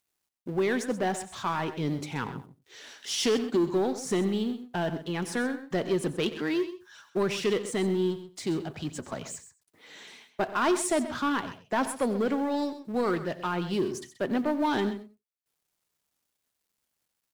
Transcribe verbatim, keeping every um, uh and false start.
Where's the best pie in town? Should Google send me an answer that is a bakery, or should it send me to a pizza place? But I said pie. That's the literal word that I used. But number one,